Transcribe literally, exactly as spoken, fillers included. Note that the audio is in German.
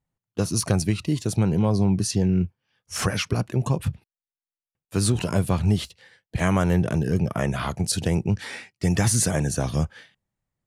Das ist ganz wichtig, dass man immer so ein bisschen fresh bleibt im Kopf. Versucht einfach nicht permanent an irgendeinen Haken zu denken, denn das ist eine Sache,